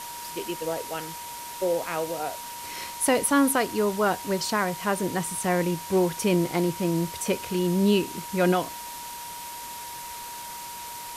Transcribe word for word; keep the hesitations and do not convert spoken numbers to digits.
absolutely the right one for our work. So it sounds like your work with Shareth hasn't necessarily brought in anything particularly new. You're not